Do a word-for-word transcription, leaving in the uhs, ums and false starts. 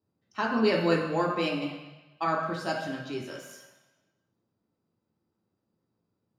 How can we avoid warping our perception of Jesus?